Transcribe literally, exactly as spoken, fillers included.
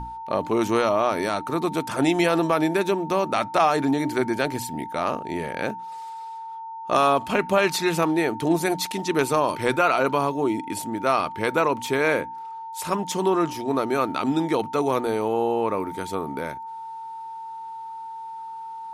아, 보여줘야, 야, 그래도 저 담임이 하는 말인데 좀 더 낫다, 이런 얘기 들어야 되지 않겠습니까? 예. 아, 팔팔칠삼 님, 동생 치킨집에서 배달 알바하고 이, 있습니다. 배달 업체에 삼천 원을 주고 나면 남는 게 없다고 하네요. 라고 이렇게 하셨는데.